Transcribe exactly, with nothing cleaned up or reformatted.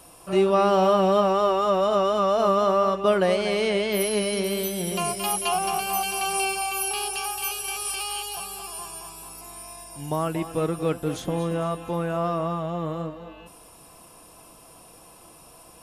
दिवाबड़े माली प्रगट सोया पोया